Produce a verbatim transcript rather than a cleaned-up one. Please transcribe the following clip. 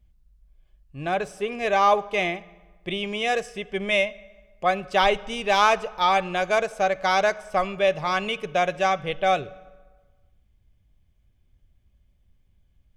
नरसिंह रावकेँ प्रीमियरशिपमे पंचायती राज आ नगर सरकारक संवैधानिक दर्जा भेटल।